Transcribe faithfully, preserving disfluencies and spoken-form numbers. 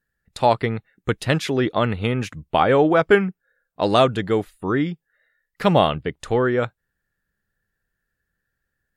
talking, potentially unhinged bioweapon? Allowed to go free? Come on, Victoria.